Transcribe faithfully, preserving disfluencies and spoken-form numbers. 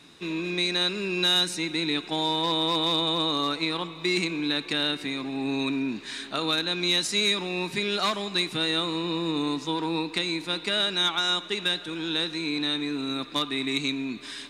من الناس بلقاء ربهم لكافرون أولم يسيروا في الأرض فينظروا كيف كان عاقبة الذين من قبلهم